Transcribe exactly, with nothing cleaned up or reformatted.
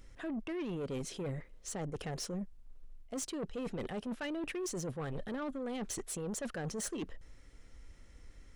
"How dirty it is here," sighed the counselor. "As to a pavement, I can find no traces of one, and all the lamps, it seems, have gone to sleep."